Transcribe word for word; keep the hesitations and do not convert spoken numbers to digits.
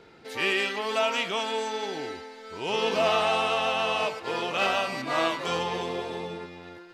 Tire l'arigot, hurrah pour la Margot.